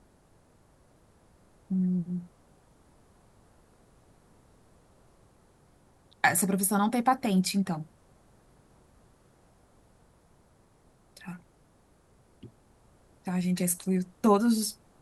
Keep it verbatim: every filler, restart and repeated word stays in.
Hum. Essa profissão não tem patente, então. Tá. Então a gente já excluiu todos os.